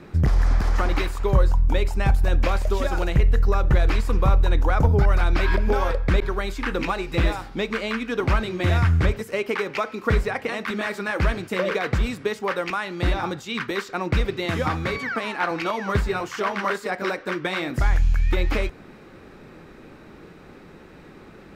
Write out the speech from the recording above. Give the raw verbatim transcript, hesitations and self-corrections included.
Trying to get scores, make snaps, then bust doors. Yeah. And when I hit the club, grab me some bub, then I grab a whore and I make it pour. Make it rain, she do the money dance. Yeah. Make me aim, you do the running man. Yeah. Make this A K get bucking crazy, I can empty mags on that Remington. You got G's, bitch, well they're mine, man. Yeah. I'm a G, bitch, I don't give a damn. Yeah. I'm major pain, I don't know mercy, I don't show mercy, I collect them bands. Bang. Getting cake.